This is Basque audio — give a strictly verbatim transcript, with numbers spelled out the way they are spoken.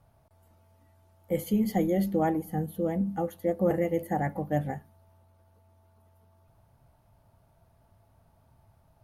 Ezin saihestu ahal izan zuen Austriako erregetzarako gerra.